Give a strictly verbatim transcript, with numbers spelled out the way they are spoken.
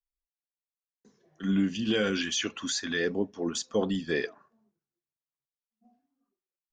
Le village est surtout célèbre pour le sport d'hiver.